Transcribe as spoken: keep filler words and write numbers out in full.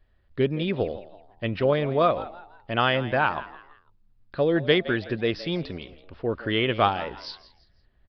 Good and evil, and joy and woe, and I and thou. Colored vapors did they seem to me before creative eyes.